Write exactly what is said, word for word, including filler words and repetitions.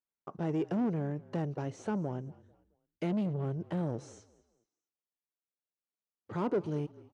by the owner than by someone, anyone else. Probably